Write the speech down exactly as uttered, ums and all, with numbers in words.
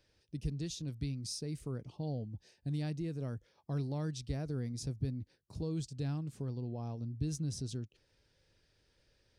the condition of being safer at home, and the idea that our, our large gatherings have been closed down for a little while and businesses are